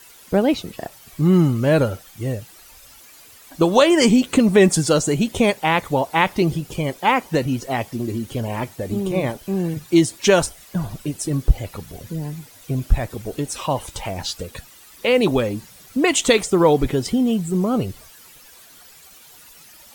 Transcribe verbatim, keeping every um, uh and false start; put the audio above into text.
relationship. Mmm, meta. Yeah. The way that he convinces us that he can't act while acting he can't act, that he's acting that he can act that he mm, can't, mm. is just, oh, it's impeccable. Yeah. Impeccable. It's huff-tastic. Anyway, Mitch takes the role because he needs the money.